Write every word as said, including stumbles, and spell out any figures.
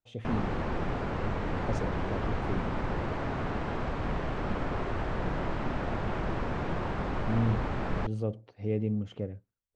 شايفين حسب التأكيد فيه. مم. بالظبط، هي دي المشكلة.